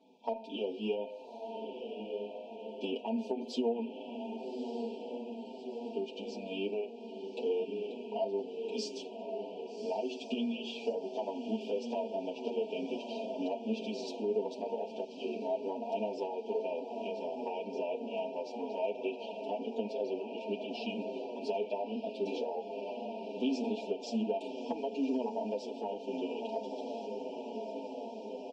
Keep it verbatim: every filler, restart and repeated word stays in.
habt ihr hier die Anfunktion durch diesen Hebel. Ähm, also ist leichtgängig, also kann man gut festhalten an der Stelle, denke ich. Und hat nicht dieses Blöde, was man so oft hat, hier irgendwo an einer Seite oder also an beiden Seiten irgendwas nur seitlich. Nein, ihr könnt es also wirklich mitschieben und seid damit natürlich auch wesentlich flexibler. Kommt natürlich immer noch an, was ihr vorher für ein Gerät hattet.